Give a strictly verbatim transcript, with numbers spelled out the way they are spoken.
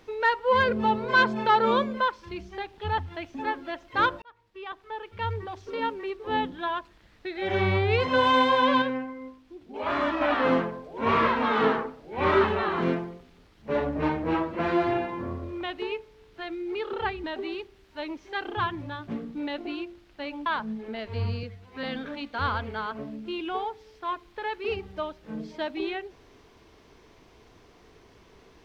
Me vuelvo más tarumba si se crece y se destapa y acercándose a mi vera grita. ¡Guapa! ¡Guapa! ¡Guapa! Me dicen mi rey, me dicen serrana, me dicen ah, me dicen gitana y los atrevidos se bien